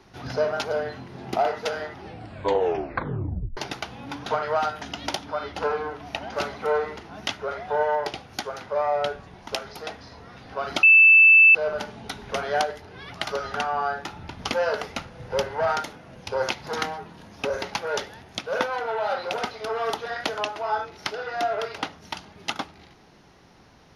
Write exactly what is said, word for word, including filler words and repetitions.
seventeen, eighteen, twenty-one, twenty-two, twenty-three, twenty-four, twenty-five, twenty-six, twenty-seven, twenty-eight, twenty-nine, thirty, thirty-one, thirty-two, thirty-three. They're all the way. You're watching a world champion on one. See how he